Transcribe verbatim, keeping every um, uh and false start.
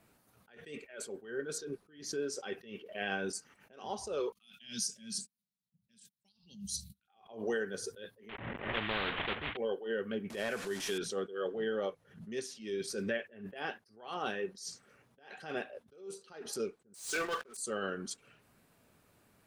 I think as awareness increases, I think as, and also as as as problems awareness emerge, so people are aware of maybe data breaches or they're aware of misuse, and that and that drives that kind of those types of consumer concerns